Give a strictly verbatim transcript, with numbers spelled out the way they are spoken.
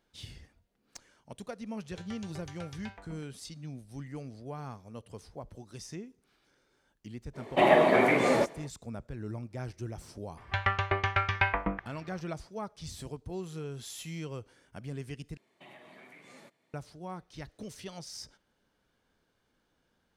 En tout cas, dimanche dernier, nous avions vu que si nous voulions voir notre foi progresser, il était important de tester ce qu'on appelle le langage de la foi. Un langage de la foi qui se repose sur eh bien, les vérités de la foi, qui a confiance